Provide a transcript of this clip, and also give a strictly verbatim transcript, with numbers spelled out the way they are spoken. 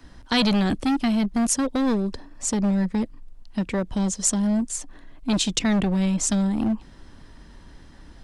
"I did not think I had been so old," said Margaret, after a pause of silence, and she turned away, sighing.